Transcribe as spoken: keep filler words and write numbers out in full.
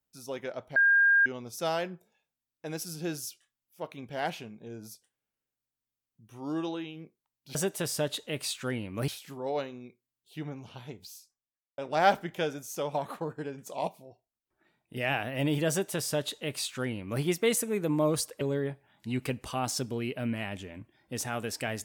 This is like a, a on the side, and this is his fucking passion, is brutally does it to such extreme, like destroying human lives. I laugh because it's so awkward and it's awful. Yeah, and he does it to such extreme. Like, he's basically the most killer you could possibly imagine, is how this guy's